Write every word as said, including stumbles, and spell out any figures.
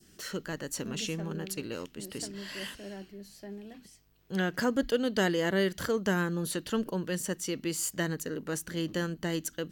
გადაცემაში მონაწილეობისთვის. ქალბატონო დალი არაერთხელ დაანონსეთ, რომ კომპენსაციების დანაწილებას დღეიდან დაიწყებ